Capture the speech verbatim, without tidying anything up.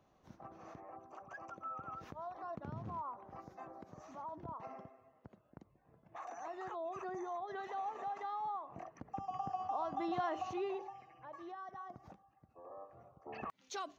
Ôi trời đỡ mà. Mà ông bảo. Ôi trời ôi trời ôi trời ôi trời ôi. Ôi bây giờ xí. À bây giờ đây. Chop.